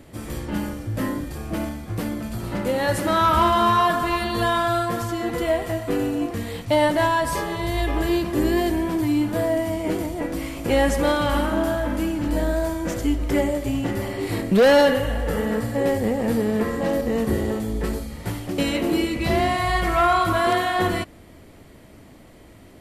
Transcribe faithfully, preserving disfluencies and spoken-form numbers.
Yes, my heart belongs to Daddy, and I simply couldn't be there. Yes, my heart belongs to Daddy. Da, da, da, da, da, da, da. If you get romantic